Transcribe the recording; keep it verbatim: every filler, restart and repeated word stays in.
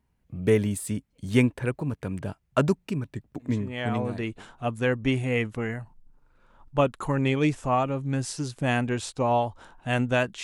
ꯕꯦꯂꯤꯁꯤ ꯌꯦꯡꯊꯔꯛꯄ ꯃꯇꯝꯗ ꯑꯗꯨꯛꯀꯤ ꯃꯇꯤꯛ ꯄꯨꯛꯅꯤꯡ ꯍꯨꯅꯤꯡꯉꯥꯏ of their behavior. But Cornélie thought of Missus van der Staal and that